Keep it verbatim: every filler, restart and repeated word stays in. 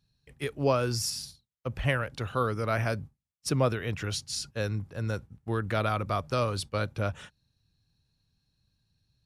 it was apparent to her that I had some other interests, and, and that word got out about those. But uh,